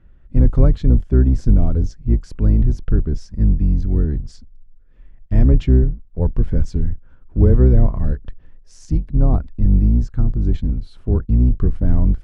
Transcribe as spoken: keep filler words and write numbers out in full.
In a collection of thirty sonatas, he explained his purpose in these words: "Amateur or professor, whoever thou art, seek not in these compositions for any profound